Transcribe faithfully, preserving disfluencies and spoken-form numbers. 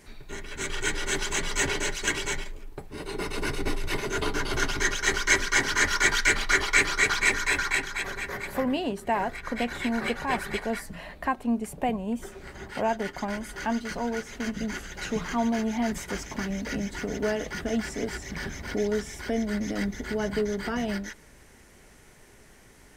For me, it's that connection with the past, because cutting these pennies or other coins, I'm just always thinking through how many hands this coin into, where places, who was spending them, what they were buying.